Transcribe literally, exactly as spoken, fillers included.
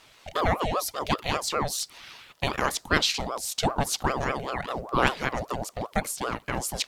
interviews and get answers and ask questions to what's going on here and why haven't things been fixed yet as this